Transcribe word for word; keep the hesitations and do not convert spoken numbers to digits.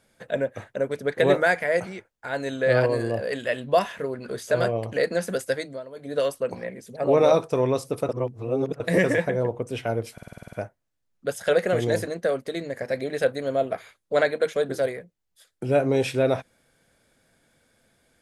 انا انا كنت و... بتكلم معاك عادي عن ال... اه عن والله. ال- البحر والسمك، اه لقيت نفسي بستفيد بمعلومات جديده اصلا، يعني سبحان وانا الله. اكتر والله استفدت برضه، لان بقى في كذا حاجه ما كنتش عارفها. بس خلي بالك انا مش ناسي تمام. ان انت قلت لي انك هتجيب لي سردين مملح، وانا هجيب لك شويه بسارية. لا ماشي، لا انا